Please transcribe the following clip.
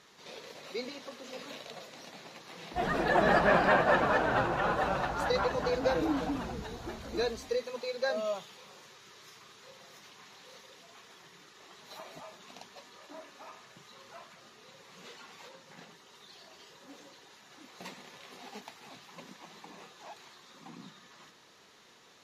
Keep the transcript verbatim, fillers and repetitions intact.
Hindi ipagtusukan. Straight mo tail gun. Gun, straight mo tail gun.